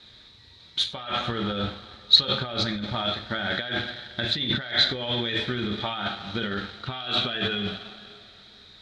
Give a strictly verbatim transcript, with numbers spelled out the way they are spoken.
spot for the slip causing the pot to crack. I've, I've seen cracks go all the way through the pot that are caused by the